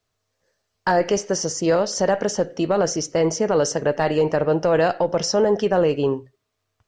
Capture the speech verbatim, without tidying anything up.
A aquesta sessió serà preceptiva l'assistència de la secretària interventora o persona en qui deleguin.